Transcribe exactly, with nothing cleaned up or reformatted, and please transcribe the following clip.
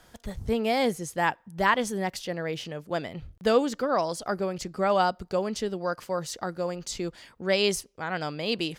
But the thing is, is that that is the next generation of women. Those girls are going to grow up, go into the workforce, are going to raise, I don't know, maybe